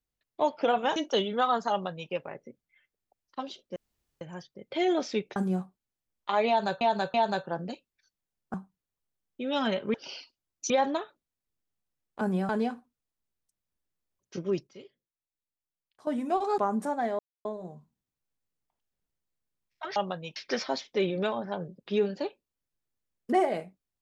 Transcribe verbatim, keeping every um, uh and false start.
어 그러면 진짜 유명한 사람만 얘기해 봐야지. 삼십 대, 사십 대. 테일러 스위프트, 아니요. 아리아나 아리아나 아리아나 그란데? 어. 유명한 애. 리 지안나? 아니요. 아니요. 누구 있지? 더 유명한 거 많잖아요. 사람만 얘기. 삼십 대, 사십 대 유명한 사람. 비욘세? 네.